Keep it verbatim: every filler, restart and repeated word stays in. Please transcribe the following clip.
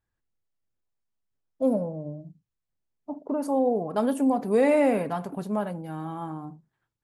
어. 어, 그래서 남자친구한테 왜 나한테 거짓말했냐.